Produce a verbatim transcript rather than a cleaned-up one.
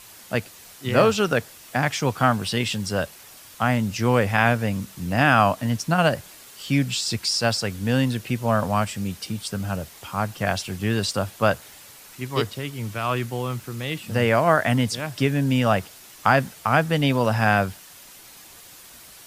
Like, yeah. those are the actual conversations that I enjoy having now. And it's not a huge success. Like, millions of people aren't watching me teach them how to podcast or do this stuff, but people it, are taking valuable information. They are. And it's yeah. given me, like, I've, I've been able to have